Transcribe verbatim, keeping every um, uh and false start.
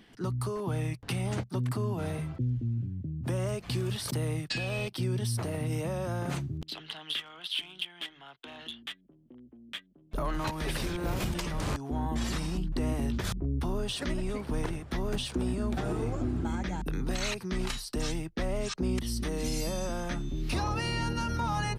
look away, can't look away. Beg you to stay, beg you to stay, yeah. Sometimes you're a stranger in my bed. Don't know if you love me or you want me dead. Push me away, push me away. Then beg me to stay, beg me to stay, yeah. Call me in the morning,